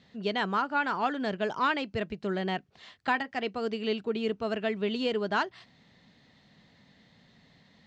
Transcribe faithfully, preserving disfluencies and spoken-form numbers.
என மாகாண ஆளுநர்கள் ஆணை பிறப்பித்துள்ளனர். கடற்கரை பகுதிகளில் குடியிருப்பவர்கள் வெளியேறுவதால்